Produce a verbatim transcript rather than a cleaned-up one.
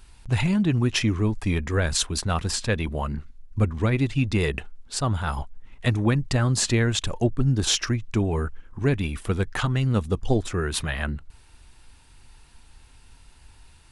The hand in which he wrote the address was not a steady one, but write it he did, somehow, and went downstairs to open the street door, ready for the coming of the poulterer's man.